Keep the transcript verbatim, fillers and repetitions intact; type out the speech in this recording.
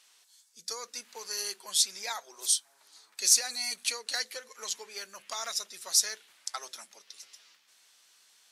y todo tipo de conciliábulos que se han hecho, que han hecho los gobiernos para satisfacer a los transportistas.